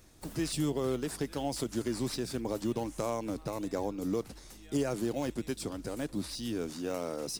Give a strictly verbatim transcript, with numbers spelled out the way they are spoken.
Coupé sur euh, les fréquences du réseau C F M Radio dans le Tarn, Tarn et Garonne, Lot et Aveyron, et peut-être sur internet aussi euh, via